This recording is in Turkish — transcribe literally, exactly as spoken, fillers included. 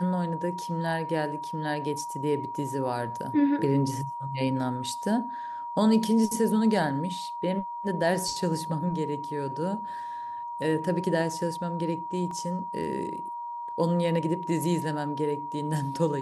oynadığı Kimler Geldi Kimler Geçti diye bir dizi vardı. Hı hı. Birinci sezon yayınlanmıştı. Onun ikinci sezonu gelmiş. Benim de ders çalışmam gerekiyordu. Ee, tabii ki ders çalışmam gerektiği için e, onun yerine gidip dizi izlemem gerektiğinden dolayı.